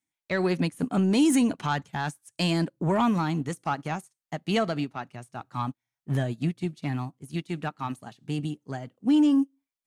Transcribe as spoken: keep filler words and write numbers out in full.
Airwave makes some amazing podcasts, and we're online, this podcast, at b l w podcast dot com. The YouTube channel is youtube dot com slash baby led weaning.